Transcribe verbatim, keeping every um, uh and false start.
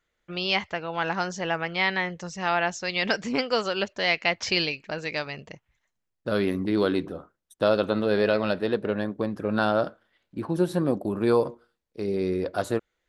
Dormí hasta como a las once de la mañana, entonces ahora sueño no tengo, solo estoy acá chilling, básicamente. Está bien, yo igualito. Estaba tratando de ver algo en la tele, pero no encuentro nada. Y justo se me ocurrió eh, hacer